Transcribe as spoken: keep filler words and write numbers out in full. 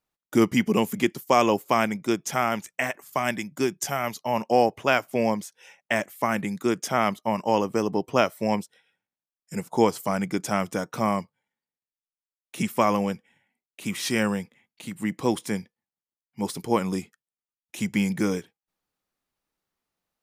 Good people, don't forget to follow Finding Good Times at Finding Good Times on all platforms, at Finding Good Times on all available platforms, and of course, finding good times dot com. Keep following, keep sharing, keep reposting. Most importantly, keep being good.